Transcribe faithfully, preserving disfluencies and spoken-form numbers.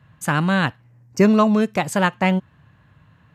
สามารถจึงลงมือแกะสลักแต่ง